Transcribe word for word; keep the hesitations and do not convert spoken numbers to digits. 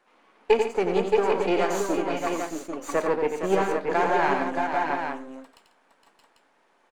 Este mito era así, se repetía cada año.